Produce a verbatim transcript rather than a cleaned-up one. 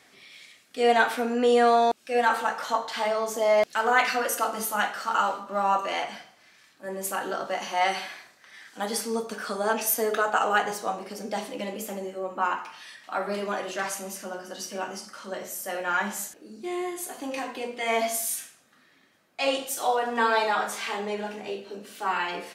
going out for a meal, going out for like cocktails in. I like how it's got this like cut out bra bit and then this like little bit here. And I just love the colour. I'm so glad that I like this one because I'm definitely going to be sending the other one back. But I really wanted a dress in this colour because I just feel like this colour is so nice. Yes, I think I'd give this eight or a nine out of ten, maybe like an eight point five.